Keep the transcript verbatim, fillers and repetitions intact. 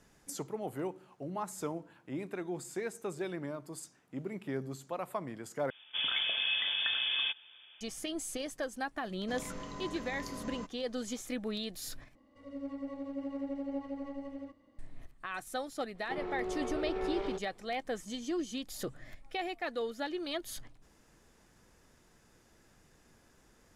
Isso promoveu uma ação e entregou cestas de alimentos e brinquedos para famílias carentes. De cem cestas natalinas e diversos brinquedos distribuídos. A ação solidária partiu de uma equipe de atletas de jiu-jitsu que arrecadou os alimentos